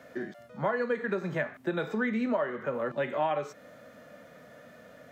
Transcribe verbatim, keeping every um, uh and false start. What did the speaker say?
Mario Maker doesn't count. Then a three D Mario pillar, like Odyssey,